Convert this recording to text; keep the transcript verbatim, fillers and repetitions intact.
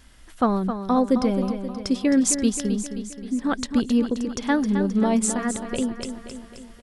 Fawn all the day to hear him speaking, and not to be able to tell him of my sad fate.